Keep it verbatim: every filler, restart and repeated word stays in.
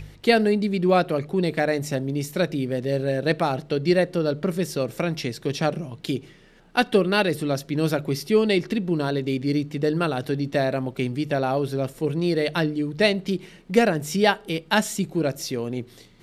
che hanno individuato alcune carenze amministrative del reparto diretto dal professor Francesco Ciarrocchi. A tornare sulla spinosa questione il Tribunale dei diritti del malato di Teramo, che invita l'A U S L a fornire agli utenti garanzia e assicurazioni.